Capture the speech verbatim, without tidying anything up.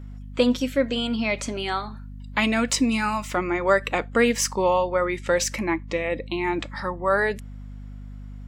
Thank you for being here, Tamil. I know Tamil from my work at Brave School, where we first connected, and her words